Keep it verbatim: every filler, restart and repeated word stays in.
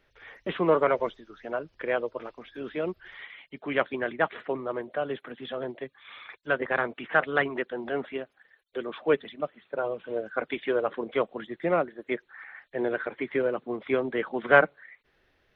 Es un órgano constitucional creado por la Constitución y cuya finalidad fundamental es precisamente la de garantizar la independencia de los jueces y magistrados en el ejercicio de la función jurisdiccional, es decir, en el ejercicio de la función de juzgar